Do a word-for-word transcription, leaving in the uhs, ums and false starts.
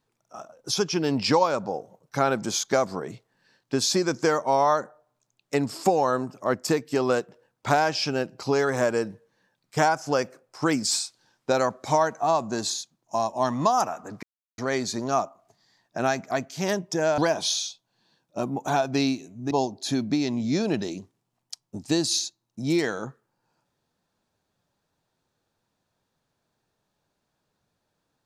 uh, such an enjoyable kind of discovery to see that there are informed, articulate, passionate, clear-headed Catholic priests that are part of this uh, armada that God is raising up. And I, I can't uh, stress uh, the, the able to be in unity this year.